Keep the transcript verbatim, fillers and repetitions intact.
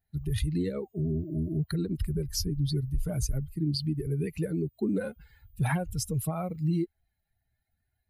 الداخلية، وكلمت كذلك السيد وزير الدفاع سي عبد الكريم الزبيدي على ذلك، لأنه كنا في حالة استنفار